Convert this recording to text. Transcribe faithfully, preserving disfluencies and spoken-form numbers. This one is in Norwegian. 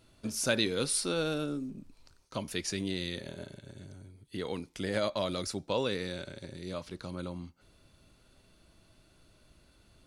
En seriøs uh, kampfiksing i, i ordentlig A-lagsfotball i, i Afrika mellom